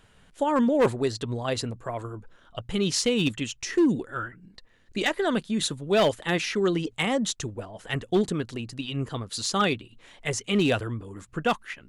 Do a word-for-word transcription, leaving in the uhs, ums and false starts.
Far more of wisdom lies in the proverb, "A penny saved is two earned." The economic use of wealth as surely adds to wealth and ultimately to the income of society as any other mode of production.